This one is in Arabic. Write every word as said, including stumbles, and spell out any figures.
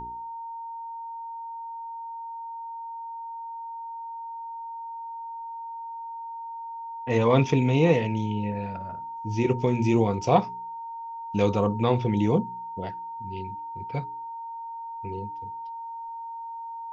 هي واحد في المية يعني آه، صفر فاصلة صفر واحد صح؟ لو ضربناهم في مليون. واحد اتنين تلاتة اتنين تلاتة.